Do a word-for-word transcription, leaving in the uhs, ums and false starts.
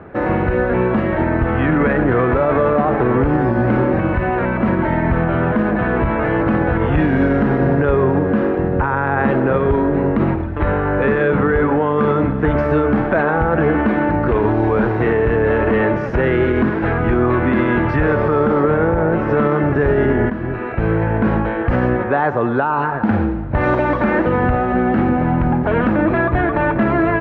You and your lover are through. You know, I know, everyone thinks about it. Go ahead and say you'll be different someday. That's a lie.